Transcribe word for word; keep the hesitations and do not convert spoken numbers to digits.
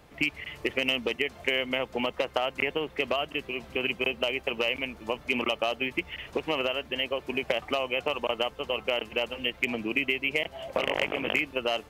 थी, इसमें उन्होंने बजट में हुकूमत का साथ दिया। तो उसके बाद जो चौधरी फिरोज इलाही सरबराही में वक्त की मुलाकात हुई थी, उसमें वजारत देने का उसूली फैसला हो गया था और बाज़ाब्ता तौर पर वज़ीर-ए-आज़म ने इसकी मंजूरी दे दी है और है कि मज़ीद वजारत